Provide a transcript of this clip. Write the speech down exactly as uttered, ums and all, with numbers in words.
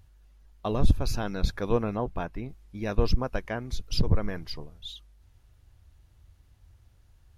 A les façanes que donen al pati hi ha dos matacans sobre mènsules.